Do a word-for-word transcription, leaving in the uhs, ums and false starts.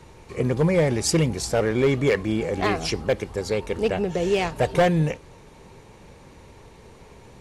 النجوميه السيلينج ستار اللي يبيع بيه اللي آه. شباك التذاكر نجم بياع، فكان